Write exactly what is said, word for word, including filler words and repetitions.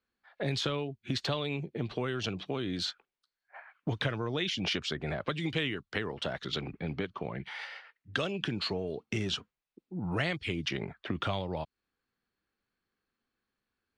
And so he's telling employers and employees what kind of relationships they can have. But you can pay your payroll taxes in, in Bitcoin. Gun control is rampaging through Colorado.